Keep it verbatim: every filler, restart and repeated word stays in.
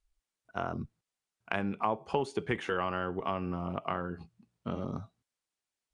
Um, and I'll post a picture on our on uh, our uh,